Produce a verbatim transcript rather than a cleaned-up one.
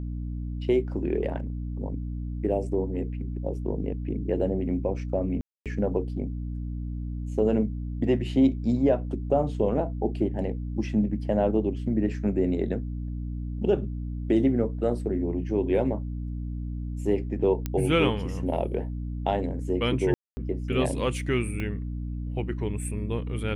şey kılıyor yani. Tamam, biraz da onu yapayım, biraz da onu yapayım ya da ne bileyim boş kalmayayım, şuna bakayım. Sanırım bir de bir şeyi iyi yaptıktan sonra okey hani bu şimdi bir kenarda dursun, bir de şunu deneyelim. Bu da belli bir noktadan sonra yorucu oluyor ama zevkli de olduğu kesin abi. Aynen, zevkli ben de olduğu kesin. Biraz yani. Açgözlüyüm hobi konusunda özellikle.